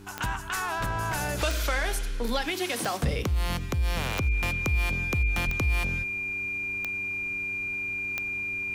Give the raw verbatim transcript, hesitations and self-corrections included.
But first, let me take a selfie.